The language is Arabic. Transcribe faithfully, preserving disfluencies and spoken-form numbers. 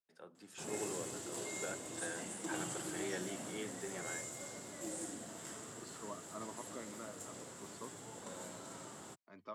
تقضّيه في شغل والّا تقضّيه بقى ت حاجة ترفيهية ليك، إيه الدنيا معاك؟ بُص، هو أنا بافكّر إن أنا آخُد كورسات آآ أنت